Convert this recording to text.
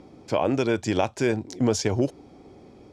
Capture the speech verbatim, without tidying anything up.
für andere die Latte immer sehr hoch